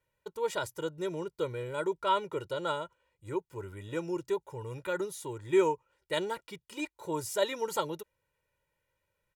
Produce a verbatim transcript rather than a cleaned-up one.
पुरातत्वशास्त्रज्ञ म्हूण तमिळनाडू काम करतना ह्यो पुर्विल्ल्यो मुर्त्यो खणून काडून सोदल्यो तेन्ना कितली खोस जाली म्हूण सांगूं तुका.